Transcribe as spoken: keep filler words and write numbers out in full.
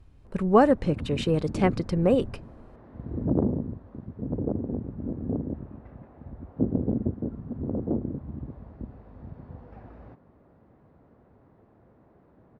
But what a picture she had attempted to make!